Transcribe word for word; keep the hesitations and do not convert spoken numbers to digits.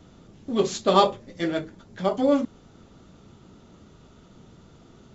We'll stop in a couple of